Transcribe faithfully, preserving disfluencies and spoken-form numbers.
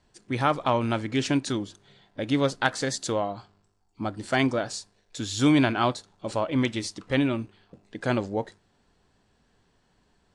we have our navigation tools that give us access to our magnifying glass to zoom in and out of our images depending on the kind of work